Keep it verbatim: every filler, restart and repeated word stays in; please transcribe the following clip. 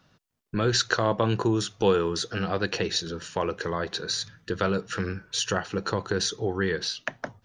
Most carbuncles, boils, and other cases of folliculitis develop from "Staphylococcus aureus".